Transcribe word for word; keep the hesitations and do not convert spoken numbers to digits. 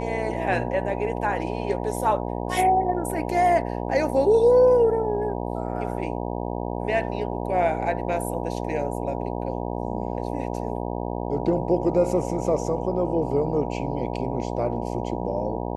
é, é da gritaria, o pessoal, é, não sei o que, aí eu vou, uh, enfim, me animo com a animação das crianças lá brincando. É divertido. Eu tenho um pouco dessa sensação quando eu vou ver o meu time aqui no estádio de futebol.